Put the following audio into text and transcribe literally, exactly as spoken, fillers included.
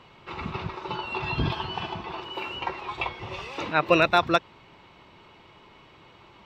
आपण आता आपला